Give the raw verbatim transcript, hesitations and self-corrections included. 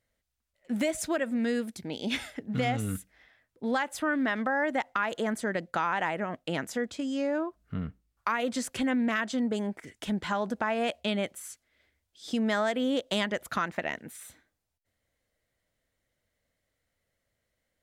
this would have moved me. This, mm. let's remember that I answer to God. I don't answer to you. Mm. I just can imagine being compelled by it in its humility and its confidence.